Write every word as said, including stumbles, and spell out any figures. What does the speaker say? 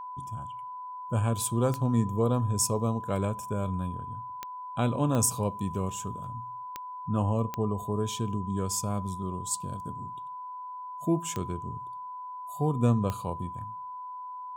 بیتر. به هر صورت امیدوارم حسابم غلط در نیاید. الان از خواب بیدار شدم. نهار پلو خورش لوبیا سبز درست کرده بود. خوب شده بود. خوردم و خوابیدم.